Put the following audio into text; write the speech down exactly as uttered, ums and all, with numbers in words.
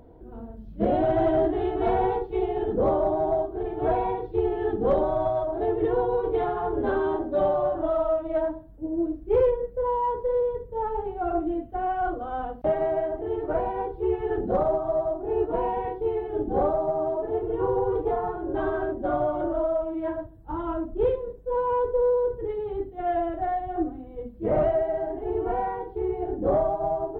Щедрий вечір, добрий вечір, добрим людям на здоров'я. Усім садиться й облітала. Щедрий вечір, добрий вечір, добрим людям на здоров'я. А в тім саду три тереми. Щедрий вечір, добрий